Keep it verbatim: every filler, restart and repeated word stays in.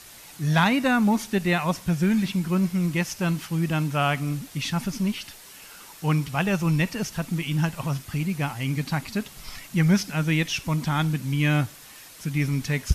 Leider musste der aus persönlichen Gründen gestern früh dann sagen, ich schaffe es nicht. Und weil er so nett ist, hatten wir ihn halt auch als Prediger eingetaktet. Ihr müsst also jetzt spontan mit mir zu diesem Text